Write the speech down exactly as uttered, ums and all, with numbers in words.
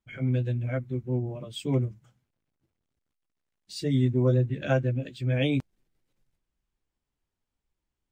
محمدا عبده ورسوله سيد ولد آدم أجمعين.